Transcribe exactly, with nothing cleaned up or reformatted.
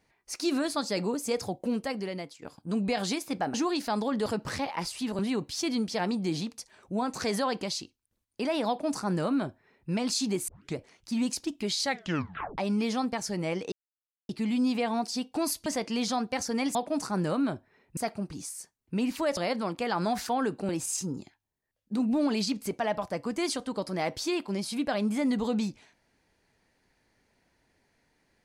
Ce qu'il veut, Santiago, c'est être au contact de la nature. Donc berger, c'est pas mal. Un jour, il fait un drôle de prêt à suivre une vie au pied d'une pyramide d'Égypte où un trésor est caché. Et là, il rencontre un homme, Melchizedek, qui lui explique que chaque a une légende personnelle et que l'univers entier conspire cette légende personnelle. Il rencontre un homme, s'accomplisse. Mais il faut être un rêve dans lequel un enfant le compte les signes. Donc bon, l'Égypte, c'est pas la porte à côté, surtout quand on est à pied et qu'on est suivi par une dizaine de brebis.